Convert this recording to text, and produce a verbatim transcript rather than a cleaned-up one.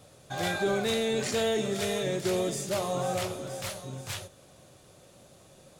میدونی خیلی دوست دارم